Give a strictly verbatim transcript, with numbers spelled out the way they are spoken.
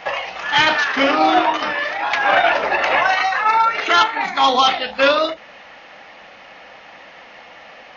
That's cool. Truckers know what to do.